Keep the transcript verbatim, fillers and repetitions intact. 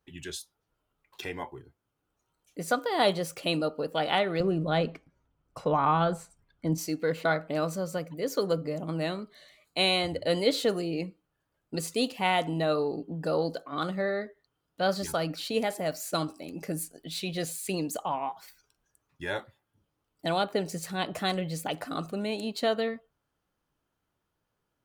you just came up with? It's something I just came up with. Like, I really like claws and super sharp nails. I was like, this will look good on them. And initially, Mystique had no gold on her. But I was just yeah. like, she has to have something because she just seems off. Yeah. And I want them to t- kind of just like complement each other.